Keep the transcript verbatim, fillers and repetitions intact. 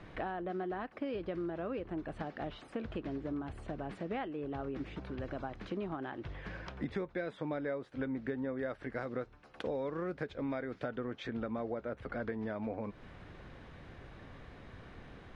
ለመላክ የጀመረው የተንቀሳቃሽ ስልክ የገንዘብ ማሰባሰቢያ ሌላው የምሽቱ ዘገባችን ይሆናል። ኢትዮጵያ ሶማሊያ ውስጥ ለሚገኘው የአፍሪካ ህብረት ጦር ተጨማሪ ወታደሮችን ለማዋጣት ፈቃደኛ መሆን